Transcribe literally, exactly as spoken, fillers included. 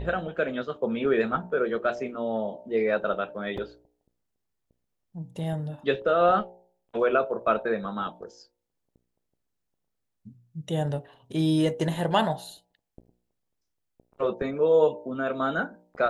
eran muy cariñosos conmigo y demás, pero yo casi no llegué a tratar con ellos. Entiendo. Yo estaba abuela por parte de mamá, pues. Entiendo. ¿Y tienes hermanos? Pero tengo una hermana,